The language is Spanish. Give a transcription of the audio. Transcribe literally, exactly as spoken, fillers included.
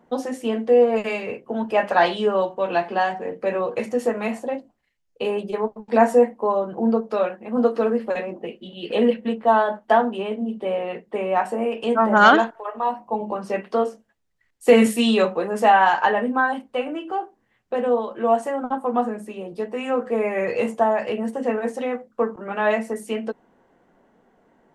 no se siente como que atraído por la clase, pero este semestre eh, llevo clases con un doctor, es un doctor diferente y él explica tan bien y te, te hace entender Ajá. las formas con conceptos sencillos, pues, o sea, a la misma vez técnico, pero lo hace de una forma sencilla. Yo te digo que esta, en este semestre por primera vez se siento